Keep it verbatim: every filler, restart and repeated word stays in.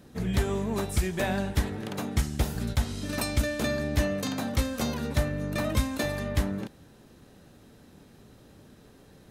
Люблю тебя.